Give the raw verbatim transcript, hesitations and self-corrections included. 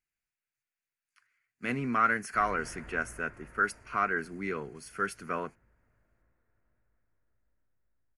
Many modern scholars suggest that the first potter's wheel was first developed